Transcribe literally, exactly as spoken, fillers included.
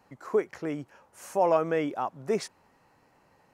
You quickly follow me up this